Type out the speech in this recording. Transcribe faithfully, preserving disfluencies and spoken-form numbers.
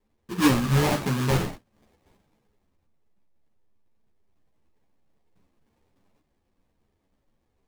眼睛什么的。